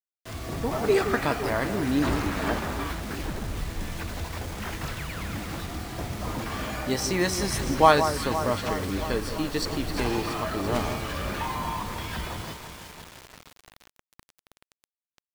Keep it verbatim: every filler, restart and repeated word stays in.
What do you uppercut there? I didn't mean to do that. You see, this is why this is so frustrating, because he just keeps getting his fucking run.